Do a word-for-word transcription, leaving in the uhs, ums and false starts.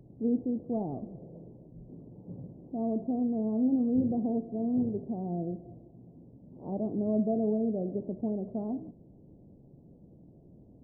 three through twelve. So I will turn there. I'm going to read the whole thing because I don't know a better way to get the point across.